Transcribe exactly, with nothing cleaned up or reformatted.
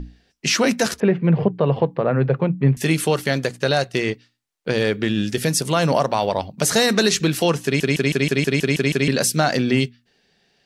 شوي تختلف من خطة لخطة، لأنه إذا كنت من ثري فور في عندك ثلاثة بالديفنسيف لاين وأربعة وراهم. بس خلينا نبلش بالفور ثري ثري ثري ثري ثري ثري الأسماء اللي